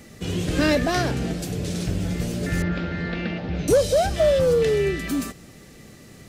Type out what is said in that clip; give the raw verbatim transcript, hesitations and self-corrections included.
hai ba.